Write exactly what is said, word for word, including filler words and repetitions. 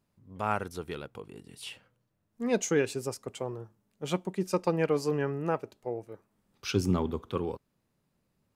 bardzo wiele powiedzieć. Nie czuję się zaskoczony, że póki co to nie rozumiem nawet połowy. Przyznał doktor Watson.